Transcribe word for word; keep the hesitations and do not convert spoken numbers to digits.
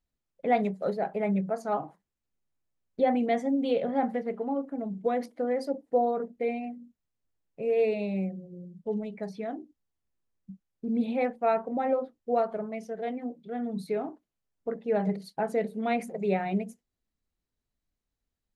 el año, o sea, el año pasado. Y a mí me ascendí, o sea, empecé como con un puesto de soporte, eh, comunicación. Y mi jefa como a los cuatro meses renu- renunció porque iba a hacer, a hacer su maestría en